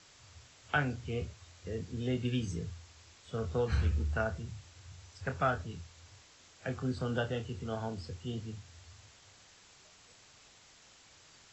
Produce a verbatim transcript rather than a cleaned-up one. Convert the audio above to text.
anche eh, le divise sono tolte, buttati, scappati, alcuni sono andati anche fino a Homs a piedi.